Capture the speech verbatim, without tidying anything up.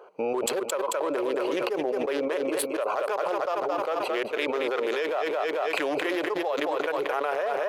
مجھے توقع نہیں تھی کہ ممبئی میں اس طرح کا پھلتا پھولتا تھیٹری منظر ملے گا، کیونکہ یہ تو بالی ووڈ کا ٹھکانہ ہے۔